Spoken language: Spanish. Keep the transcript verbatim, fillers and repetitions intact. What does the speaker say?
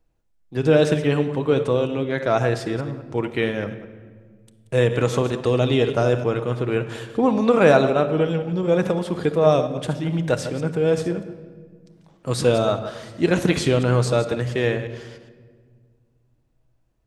Yo te voy a decir que es un poco de todo lo que acabas de decir, porque, eh, pero sobre todo la libertad de poder construir, como el mundo real, ¿verdad? Pero en el mundo real estamos sujetos a muchas limitaciones, te voy a decir. O sea, y restricciones, o sea, tenés que